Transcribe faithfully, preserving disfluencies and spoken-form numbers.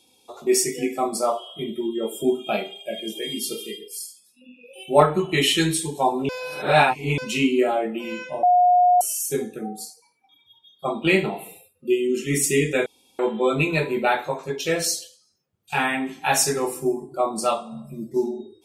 basically comes up into your food pipe, that is the esophagus. What do patients who commonly have G E R D or symptoms complain of? They usually say that they are burning at the back of the chest and acid or food comes up into